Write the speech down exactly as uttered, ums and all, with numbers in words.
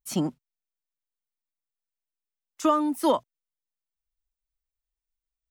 请。装作